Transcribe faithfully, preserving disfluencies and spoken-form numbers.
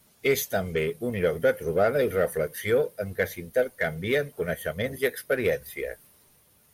És també un lloc de trobada i reflexió en què s'intercanvien coneixements i experiències.